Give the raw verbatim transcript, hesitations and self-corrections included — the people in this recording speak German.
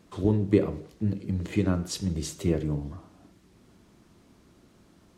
Hohen Beamten im Finanzministerium.